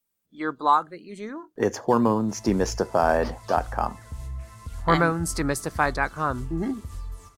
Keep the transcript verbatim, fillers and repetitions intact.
your blog that you do? It's hormones demystified dot com. hormones demystified dot com. Mm-hmm.